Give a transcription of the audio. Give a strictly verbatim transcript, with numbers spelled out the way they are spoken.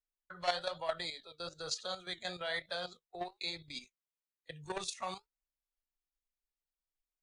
by the body, so this distance we can write as O A B. It goes from